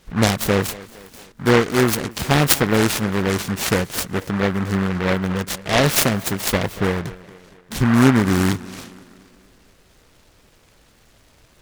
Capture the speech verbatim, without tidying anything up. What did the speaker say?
Matt says, there is a constellation of relationships with the Morgan human world in which our sense of selfhood, community,